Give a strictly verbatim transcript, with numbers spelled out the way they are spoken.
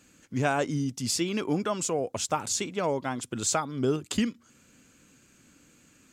Vi har i de sene ungdomsår og start seniorårgang spillet sammen med Kim.